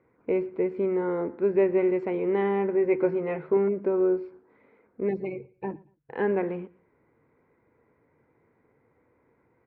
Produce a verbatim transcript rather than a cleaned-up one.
este, sino pues desde el desayunar, desde cocinar juntos, no sé, á- ándale.